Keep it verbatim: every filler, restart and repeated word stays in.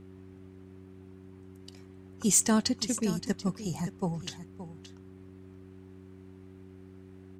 He started to read the book he had bought.